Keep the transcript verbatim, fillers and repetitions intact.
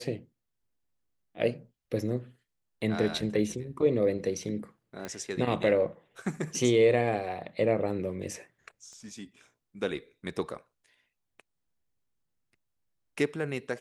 Sí. Ay, pues no. Entre Ah, ochenta y cinco y noventa y cinco. ah, esa sí No, adiviné. pero sí, era, era random esa. Sí, sí. Dale, me toca. ¿Qué planeta